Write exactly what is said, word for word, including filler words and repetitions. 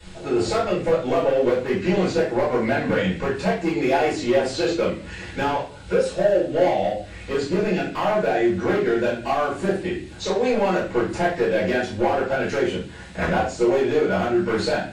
To the seven-foot level with the Fuel-Sec rubber membrane protecting the I C S system. Now, this whole wall is giving an R value greater than R fifty. So we want to protect it against water penetration. And that's the way to do it, one hundred percent.